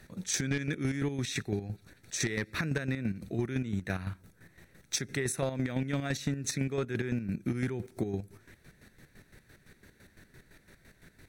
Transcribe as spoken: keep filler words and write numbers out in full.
주는 의로우시고 주의 판단은 옳으니이다. 주께서 명령하신 증거들은 의롭고